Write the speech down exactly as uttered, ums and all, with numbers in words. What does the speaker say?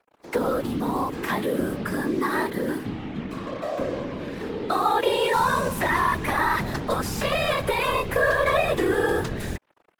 通りも軽くなる。オリオン坂教えてくれる。